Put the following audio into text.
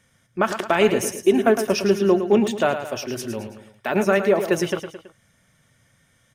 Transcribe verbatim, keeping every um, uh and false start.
Macht beides, Inhaltsverschlüsselung und Datenverschlüsselung. Dann seid ihr auf der sicheren